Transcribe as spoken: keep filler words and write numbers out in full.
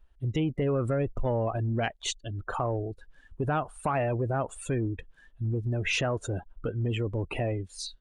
Indeed, they were very poor and wretched and cold, without fire, without food, and with no shelter but miserable caves.